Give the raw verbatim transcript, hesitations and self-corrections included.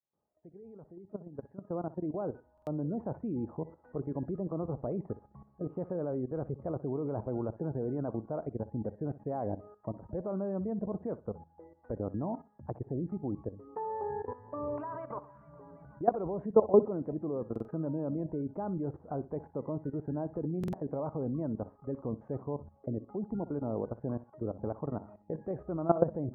Se cree que los proyectos de inversión se van a hacer igual, cuando no es así, dijo, porque compiten con otros países. El jefe de la billetera fiscal aseguró que las regulaciones deberían apuntar a que las inversiones se hagan, con respeto al medio ambiente, por cierto, pero no a que se dificulten. Y a propósito, hoy con el capítulo de protección del medio ambiente y cambios al texto constitucional termina el trabajo de enmiendas del Consejo en el último pleno de votaciones durante la jornada. El texto emanado de esta